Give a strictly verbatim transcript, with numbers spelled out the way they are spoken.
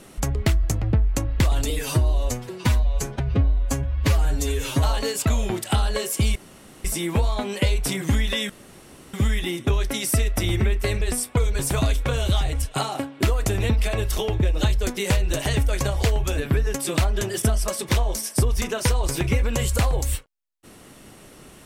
Bunny Hop, Bunny Hop. Alles gut, alles easy, hundertachtzig, really, really durch die City mit dem Miss Böhm ist für euch bereit. Ah, Leute, nehmt keine Drogen, reicht euch die Hände, helft euch nach oben. Der Wille zu handeln ist das, was du brauchst, so sieht das aus, wir geben nicht auf.